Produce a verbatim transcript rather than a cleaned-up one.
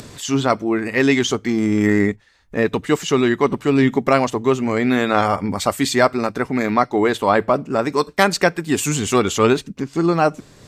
Σούζα που έλεγες ότι ε, το πιο φυσιολογικό, το πιο λογικό πράγμα στον κόσμο είναι να μας αφήσει η Apple να τρέχουμε macOS στο iPad. Δηλαδή, όταν κάνεις κάτι τέτοιες σούζες ώρες ώρες, θέλω να